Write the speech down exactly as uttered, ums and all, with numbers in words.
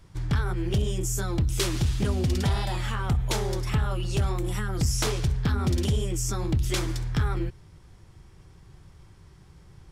I mean something, no matter how old, how young, how sick. I mean something. I'm